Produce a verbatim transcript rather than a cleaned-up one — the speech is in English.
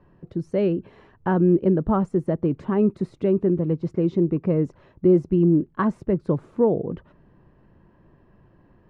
to say um, in the past is that they're trying to strengthen the legislation because there's been aspects of fraud.